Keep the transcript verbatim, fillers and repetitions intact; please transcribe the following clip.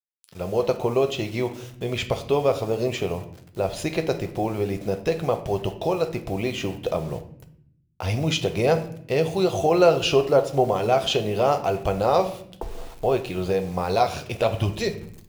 למרות הקולות שהגיעו ממשפחתו והחברים שלו, להפסיק את הטיפול ולהתנתק מהפרוטוקול הטיפולי שהותאם לו. האם הוא השתגע? איך הוא יכול להרשות לעצמו מהלך שנראה על פניו? אוי, כאילו זה מהלך התאבדותי.